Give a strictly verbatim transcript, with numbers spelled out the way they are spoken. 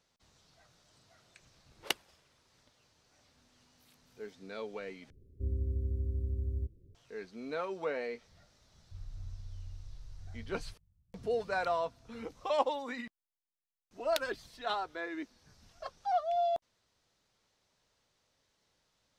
There's no way you There's no way you just pulled that off. Holy, what a shot, baby.